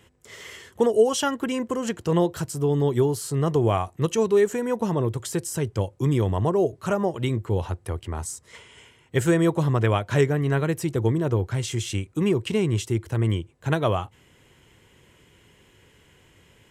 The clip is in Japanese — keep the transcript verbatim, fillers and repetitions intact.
このオーシャンクリーンプロジェクトの活動の様子などは後ほど エフエム 横浜の特設サイト海を守ろうからもリンクを貼っておきます。 エフエム 横浜では海岸に流れ着いたゴミなどを回収し海をきれいにしていくために神奈川